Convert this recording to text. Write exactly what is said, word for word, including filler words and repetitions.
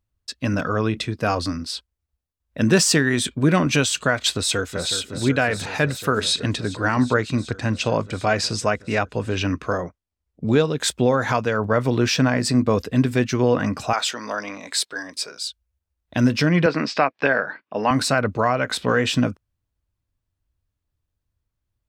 in the early two thousands. In this series, we don't just scratch the surface, the surface we dive headfirst into the groundbreaking potential of devices like the Apple Vision Pro. We'll explore how they're revolutionizing both individual and classroom learning experiences. And the journey doesn't stop there. Alongside a broad exploration of